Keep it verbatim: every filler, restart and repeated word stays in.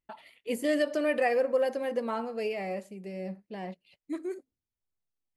इसलिए जब तुमने ड्राइवर बोला तो मेरे दिमाग में वही आया सीधे, फ्लैश।